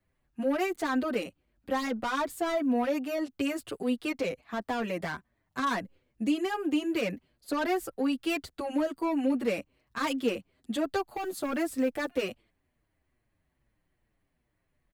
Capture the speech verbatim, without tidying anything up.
ᱢᱚᱬᱮ ᱪᱟᱸᱫᱳ ᱨᱮ ᱯᱨᱟᱭ ᱵᱟᱨ ᱥᱟᱭ ᱢᱚᱬᱮ ᱜᱮᱞ ᱴᱮᱥᱴ ᱩᱭᱠᱮᱴ ᱮ ᱦᱟᱛᱟᱣ ᱞᱮᱫᱟ ᱟᱨ ᱫᱤᱱᱟᱹᱢ ᱫᱤᱱ ᱨᱮᱱ ᱥᱚᱨᱮᱥ ᱩᱭᱠᱮᱴ ᱛᱩᱢᱟᱹᱞ ᱠᱚ ᱢᱩᱫᱽᱨᱮ ᱟᱡᱜᱮ ᱡᱚᱛᱚᱠᱷᱚᱱ ᱥᱚᱨᱮᱥ ᱞᱮᱠᱟᱛᱮ